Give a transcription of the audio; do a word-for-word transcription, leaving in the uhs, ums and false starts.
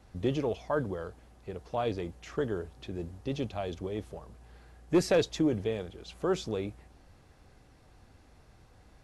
digital hardware, it applies a trigger to the digitized waveform. This has two advantages. Firstly,